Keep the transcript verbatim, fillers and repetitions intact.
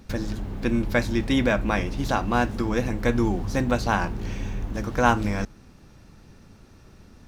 เป็น facility แบบใหม่ที่สามารถดูได้ทั้งกระดูกเส้นประสาทแล้วก็กล้ามเนื้อ